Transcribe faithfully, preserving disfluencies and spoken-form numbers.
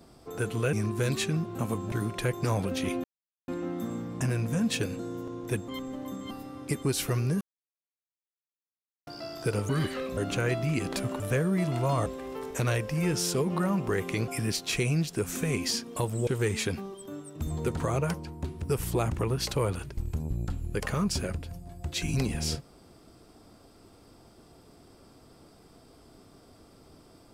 that led to the invention of a brew technology. An invention that it was from this that a very large idea took very large. An idea so groundbreaking it has changed the face of observation. The product, the flapperless toilet. The concept, genius.